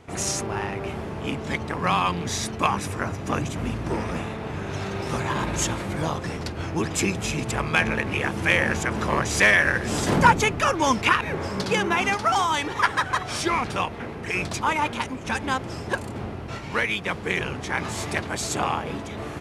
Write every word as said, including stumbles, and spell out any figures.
Slag. He picked the wrong spot for a fight, me boy. Perhaps a flogging will teach ye to meddle in the affairs of Corsairs. That's a good one, Captain. You made a rhyme. Shut up, Pete. Aye, aye, Captain, shutting up. Ready the bilge and step aside.